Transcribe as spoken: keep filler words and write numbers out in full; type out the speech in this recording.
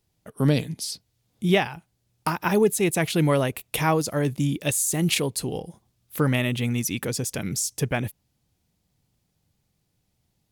remains. Yeah. I, I would say it's actually more like cows are the essential tool for managing these ecosystems to benefit.